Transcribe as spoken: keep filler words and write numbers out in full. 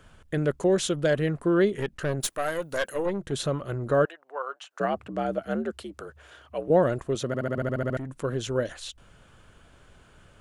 In the course of that inquiry, it transpired that owing to some unguarded words dropped by the underkeeper, a warrant was issued for his arrest.